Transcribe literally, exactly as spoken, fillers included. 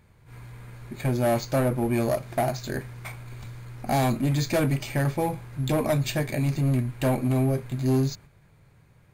because uh, startup will be a lot faster. Um, you just gotta be careful. Don't uncheck anything you don't know what it is.